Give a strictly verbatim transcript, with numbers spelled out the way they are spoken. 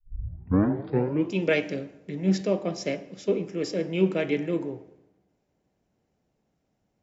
Looking brighter, the new store concept also includes a new Guardian logo.